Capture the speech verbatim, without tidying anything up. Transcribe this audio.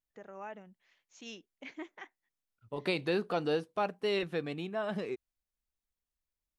Te robaron. Sí. Ok, entonces cuando es parte femenina,